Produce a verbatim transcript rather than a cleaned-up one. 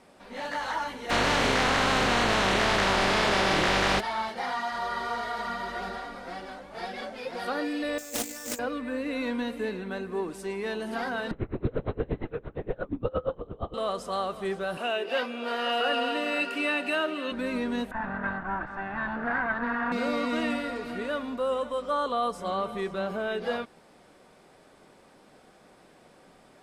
خلي قلبي مثل ملبوسي الهاني الله صافي بها دمه، خليك يا قلبي مثل ملبوسي الهاني نظيف ينبض غلا صافي بها دمه.